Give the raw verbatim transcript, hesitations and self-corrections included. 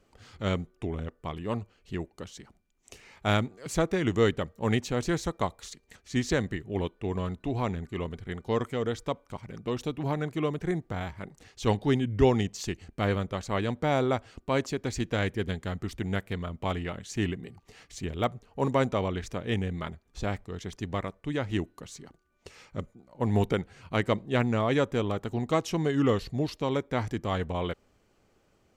Ö, tulee paljon hiukkasia. Ää, säteilyvöitä on itse asiassa kaksi. Sisempi ulottuu noin tuhannen kilometrin korkeudesta kahdentoista tuhannen kilometrin päähän. Se on kuin donitsi päivän tasaajan päällä, paitsi että sitä ei tietenkään pysty näkemään paljain silmin. Siellä on vain tavallista enemmän sähköisesti varattuja hiukkasia. On muuten aika jännää ajatella, että kun katsomme ylös mustalle tähtitaivaalle,